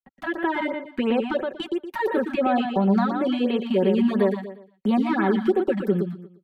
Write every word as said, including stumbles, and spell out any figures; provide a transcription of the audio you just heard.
പത്രക്കാരൻ paper ഇത്ര കൃത്യമായി ഒന്നാം നിലയിലേക്ക് എറിയുന്നത് എന്നെ അത്ഭുതപ്പെടുത്തുന്നു.